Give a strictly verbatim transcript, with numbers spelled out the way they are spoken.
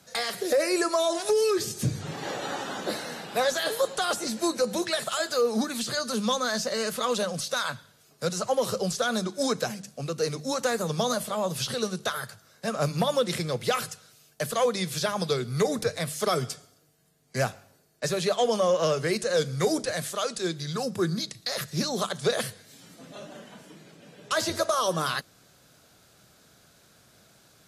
Echt helemaal woest. Nou, het is echt een fantastisch boek. Dat boek legt uit hoe de verschillen tussen mannen en vrouwen zijn ontstaan. Het is allemaal ontstaan in de oertijd. Omdat in de oertijd hadden mannen en vrouwen hadden verschillende taken. He, mannen die gingen op jacht en vrouwen die verzamelden noten en fruit. Ja. En zoals jullie allemaal al uh, weten, noten en fruit uh, die lopen niet echt heel hard weg. Als je kabaal maakt.